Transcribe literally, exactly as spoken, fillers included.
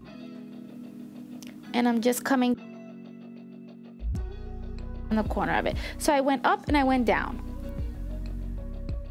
And I'm just coming in the corner of it. So I went up and I went down.